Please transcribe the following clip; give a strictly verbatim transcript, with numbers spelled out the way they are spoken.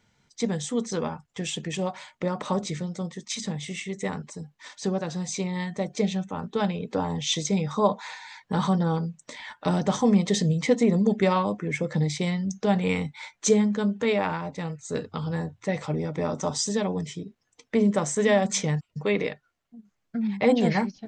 基本素质吧，就是比如说不要跑几分钟就气喘吁吁这样子。所以我打算先在健身房锻炼一段时间以后，然后呢，呃，到后面就是明确自己的目标，比如说可能先锻炼肩跟背啊这样子，然后呢再考虑要不要找私教的问题，毕竟找私教要钱很贵的。嗯，哎，你呢？确实确